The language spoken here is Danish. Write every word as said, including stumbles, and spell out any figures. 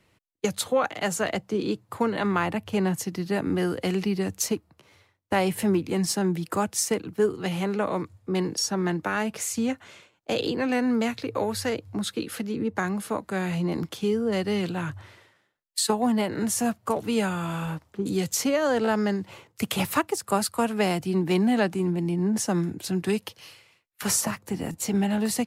Jeg tror altså, at det ikke kun er mig, der kender til det der med alle de der ting, der er i familien, som vi godt selv ved, hvad det handler om, men som man bare ikke siger, af en eller anden mærkelig årsag, måske fordi vi er bange for at gøre hinanden kede af det, eller såre hinanden, så går vi og bliver irriteret, eller men det kan faktisk også godt være din ven eller din veninde, som, som du ikke får sagt det der til. Man har lyst til at